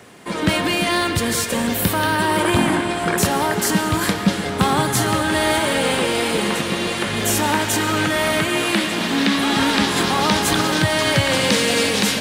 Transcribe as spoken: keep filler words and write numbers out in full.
Maybe I'm just done fighting. It's all too, all too late. It's all too late.